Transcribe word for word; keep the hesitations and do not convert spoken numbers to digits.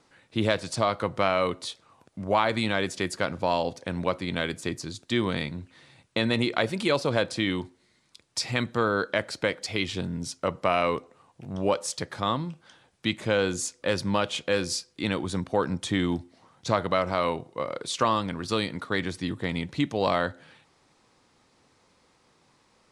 He had to talk about why the United States got involved and what the United States is doing. And then he, I think he also had to temper expectations about what's to come, because as much as, you know, it was important to talk about how uh, strong and resilient and courageous the Ukrainian people are,